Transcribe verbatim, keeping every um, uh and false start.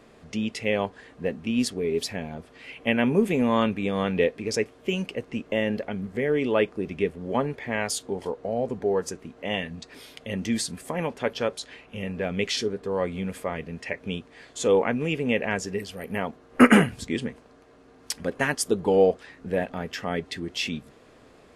detail that these waves have. And I'm moving on beyond it because I think at the end I'm very likely to give one pass over all the boards at the end and do some final touch-ups and uh, make sure that they're all unified in technique. So I'm leaving it as it is right now. Excuse me. But that's the goal that I tried to achieve.